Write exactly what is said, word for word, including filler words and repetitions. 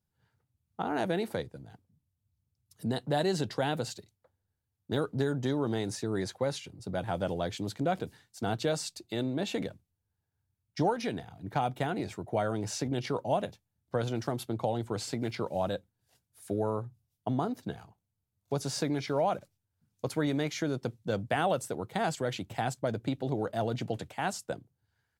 I don't have any faith in that. And that, that is a travesty. There, there do remain serious questions about how that election was conducted. It's not just in Michigan. Georgia now, in Cobb County, is requiring a signature audit. President Trump's been calling for a signature audit for a month now. What's a signature audit? That's where you make sure that the, the ballots that were cast were actually cast by the people who were eligible to cast them.